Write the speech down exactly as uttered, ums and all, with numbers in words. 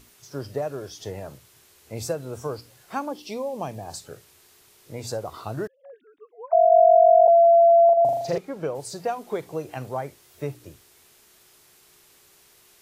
master's debtors to him. And he said to the first, "How much do you owe my master?" And he said, "A hundred." "Take your bill, sit down quickly, and write fifty.